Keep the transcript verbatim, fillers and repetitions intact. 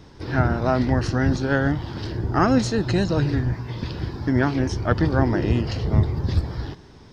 Had a lot more friends there. I don't really see kids out here, to be honest. Our people are around my age, so